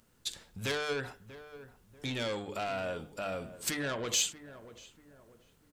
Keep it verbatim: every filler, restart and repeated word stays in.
they're, you know, uh, uh, figuring out which